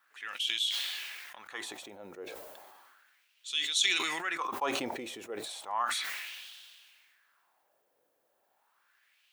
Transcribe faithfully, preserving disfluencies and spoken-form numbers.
clearances on the K sixteen hundred. So you can see that we've already got the biking pieces ready to start.